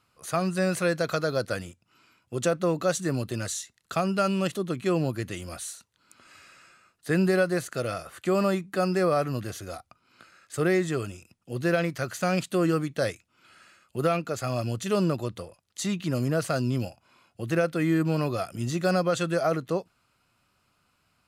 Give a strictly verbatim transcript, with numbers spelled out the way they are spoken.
参禅された方々にお茶とお菓子でもてなし、歓談のひとときを設けています。禅寺ですから布教の一環ではあるのですが、それ以上にお寺にたくさん人を呼びたい。お檀家さんはもちろんのこと、地域の皆さんにもお寺というものが身近な場所であると